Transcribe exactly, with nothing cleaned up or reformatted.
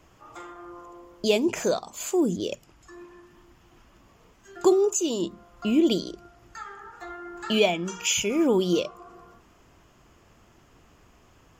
言可复也。恭敬于礼，远耻辱也。